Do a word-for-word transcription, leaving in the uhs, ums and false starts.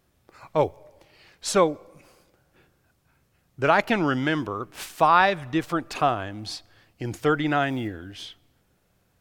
Oh, so that I can remember five different times in thirty-nine years